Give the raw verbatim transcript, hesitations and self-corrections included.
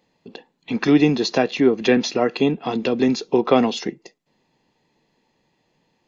including the statue of James Larkin on Dublin's O'Connell Street.